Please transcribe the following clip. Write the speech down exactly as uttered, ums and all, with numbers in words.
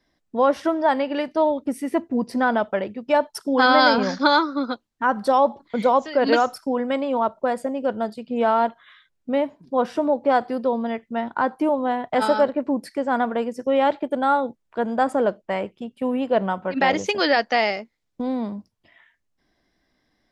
Washroom जाने के लिए तो किसी से पूछना ना पड़े, क्योंकि आप स्कूल में हाँ नहीं हो। हाँ। आप जॉब जॉब कर रहे हो, आप स्कूल में नहीं हो। आपको ऐसा नहीं करना चाहिए कि यार मैं वॉशरूम होके आती हूँ, दो मिनट में आती हूँ मैं, ऐसा हाँ, करके पूछ के जाना पड़ेगा किसी को। यार कितना गंदा सा लगता है कि क्यों ही करना पड़ रहा है ये एम्बैरेसिंग सब। हो जाता है। हम्म।